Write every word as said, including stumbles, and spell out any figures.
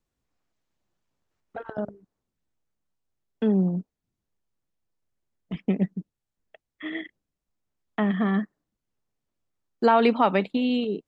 เอออืมอ่าฮะเรารีพอร์ตไปที่